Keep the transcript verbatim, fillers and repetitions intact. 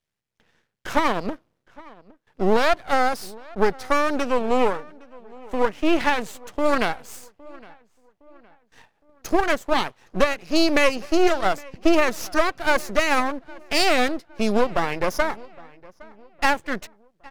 Come, let us return to the Lord, for he has torn us. Torn us why? That he may heal us. He has struck us down, and he will bind us up. After